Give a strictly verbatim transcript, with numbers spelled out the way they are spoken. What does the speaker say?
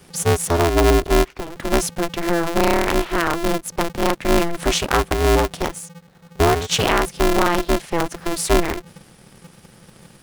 Some subtle woman instinct whispered to her where and how he had spent the afternoon, for she offered him no kiss, nor did she ask him why he had failed to come sooner.